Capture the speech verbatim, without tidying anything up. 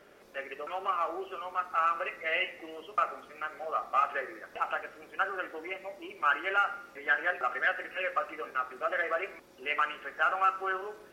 El grito no más abuso, no más hambre es incluso la consigna en moda, patria y vida. Hasta que funcionarios del gobierno y Mariela Villarreal, la primera secretaria del partido natural de Gaibarín, le manifestaron al pueblo